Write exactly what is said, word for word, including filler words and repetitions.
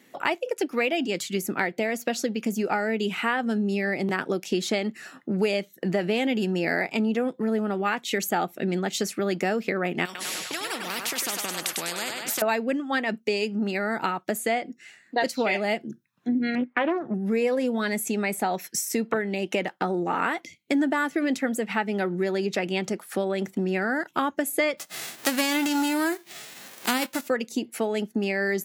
I think it's a great idea to do some art there, especially because you already have a mirror in that location with the vanity mirror, and you don't really want to watch yourself. I mean, let's just really go here right now. You don't want to watch yourself on the toilet. So I wouldn't want a big mirror opposite That's the toilet. Mm-hmm. I don't really want to see myself super naked a lot in the bathroom in terms of having a really gigantic full-length mirror opposite the vanity mirror. I prefer to keep full-length mirrors